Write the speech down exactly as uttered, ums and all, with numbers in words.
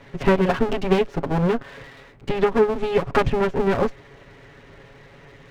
Jetzt fällt mir lachend die Welt zugrunde, die doch irgendwie auch ganz schön was in mir aus...